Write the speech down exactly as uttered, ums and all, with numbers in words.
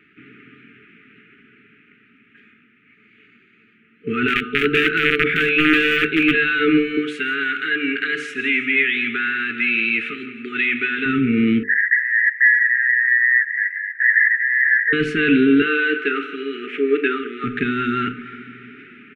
ولقد أوحينا إلى موسى أن أسر بعبادي فاضرب لهم قصصا لا تخاف دركا